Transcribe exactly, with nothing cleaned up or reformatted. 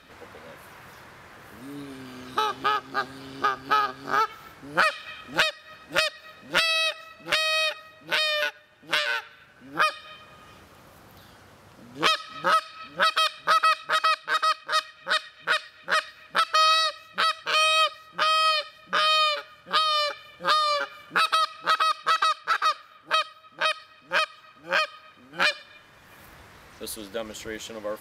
This was a demonstration of our